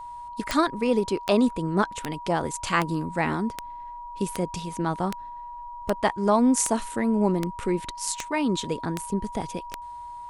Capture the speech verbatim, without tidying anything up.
"You can't really do anything much when a girl is tagging around," he said to his mother, but that long-suffering woman proved strangely unsympathetic.